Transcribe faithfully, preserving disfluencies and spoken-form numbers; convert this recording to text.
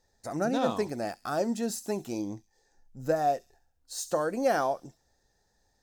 I'm not no. even thinking that. I'm just thinking that starting out,